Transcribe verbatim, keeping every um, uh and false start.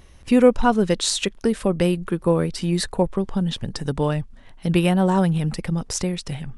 Fyodor Pavlovich strictly forbade Grigori to use corporal punishment to the boy, and began allowing him to come upstairs to him.